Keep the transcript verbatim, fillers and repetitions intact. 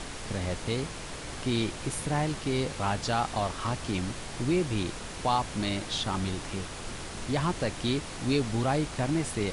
रहे थे कि इस्राएल के राजा और हाकिम वे भी पाप में शामिल थे, यहाँ तक कि वे बुराई करने से